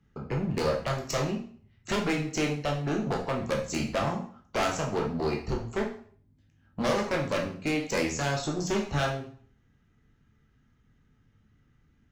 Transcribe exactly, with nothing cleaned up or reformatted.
Một đống lửa đang cháy, phía bên trên đang nướng một con vật gì đó tỏa ra một mùi thơm phức. Mỡ con vật kia chảy ra xuống dưới than.